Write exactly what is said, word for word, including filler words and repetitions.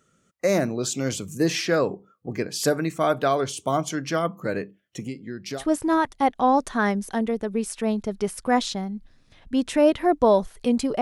And listeners of this show will get a seventy-five dollars sponsored job credit to get your job. Which was not at all times under the restraint of discretion, betrayed her both into